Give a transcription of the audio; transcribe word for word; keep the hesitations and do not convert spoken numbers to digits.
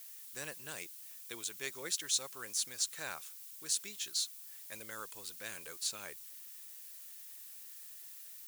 Then at night, there was a big oyster supper in Smith's Caff, with speeches, and the Mariposa Band outside.